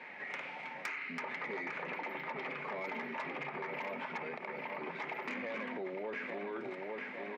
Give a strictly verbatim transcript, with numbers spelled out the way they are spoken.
in this case, caused me to oscillate on this mechanical washboard.